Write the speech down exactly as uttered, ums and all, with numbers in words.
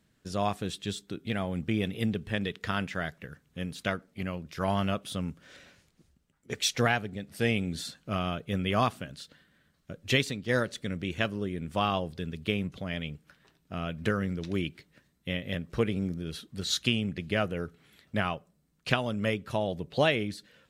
his office just, to, you know, and be an independent contractor and start, you know, drawing up some extravagant things uh, in the offense. Uh, Jason Garrett's going to be heavily involved in the game planning uh, during the week and, and putting this, the scheme together. Now, Kellen may call the plays,